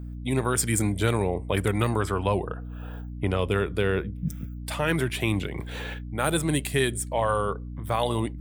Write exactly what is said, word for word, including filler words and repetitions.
universities in general, like their numbers are lower. You know, their their times are changing. Not as many kids are valuing